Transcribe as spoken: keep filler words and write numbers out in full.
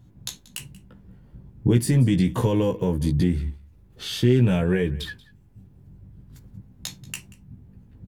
Wetin be the color of the day? Shey na red.